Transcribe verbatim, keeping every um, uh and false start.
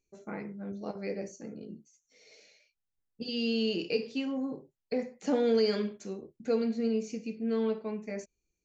Fine, vamos lá ver essa nisso. E aquilo é tão lento, pelo menos no início, tipo, não acontece